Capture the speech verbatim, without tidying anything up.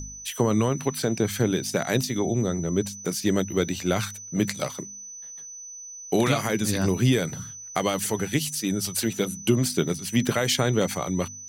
Komma neun Prozent der Fälle ist der einzige Umgang damit, dass jemand über dich lacht, mitlachen. Oder ja, halt es ja. ignorieren. Aber vor Gericht ziehen ist so ziemlich das Dümmste. Das ist wie drei Scheinwerfer anmachen.